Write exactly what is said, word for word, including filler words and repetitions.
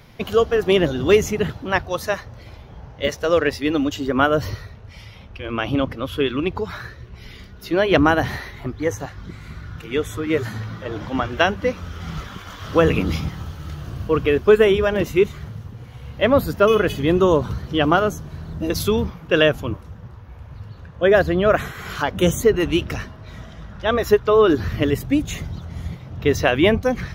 Aquí López, miren, les voy a decir una cosa. He estado recibiendo muchas llamadas, que me imagino que no soy el único. Si una llamada empieza que yo soy el, el comandante, cuélguenle, porque después de ahí van a decir: hemos estado recibiendo llamadas de su teléfono. Oiga, señora, ¿a qué se dedica? Ya me sé todo el, el speech que se avientan.